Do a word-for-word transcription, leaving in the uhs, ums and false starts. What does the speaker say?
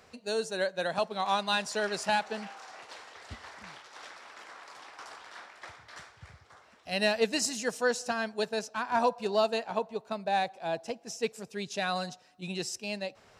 Those that are, that are helping our online service happen. And uh, if this is your first time with us, I, I hope you love it. I hope you'll come back. Uh, take the Stick for Three challenge. You can just scan that